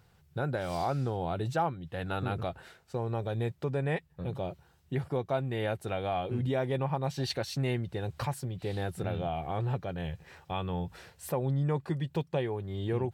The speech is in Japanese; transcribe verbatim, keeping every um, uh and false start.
なんだよあんのあれじゃんみたいな、なんか、うん、そのなんかネットでね、うん、なんかよくわかんねえやつらが売り上げの話しかしねえみたいなカスみたいなやつらが、うん、あなんかねあのさ鬼の首取ったように喜